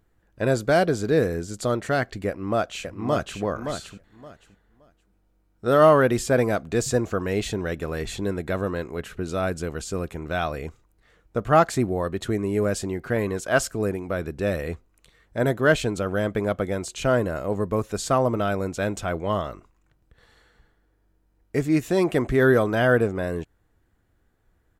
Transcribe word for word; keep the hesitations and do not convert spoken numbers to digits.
And as bad as it is, it's on track to get much, much worse. Much, much, much. They're already setting up disinformation regulation in the government which presides over Silicon Valley. The proxy war between the U S and Ukraine is escalating by the day, and aggressions are ramping up against China over both the Solomon Islands and Taiwan. If you think imperial narrative management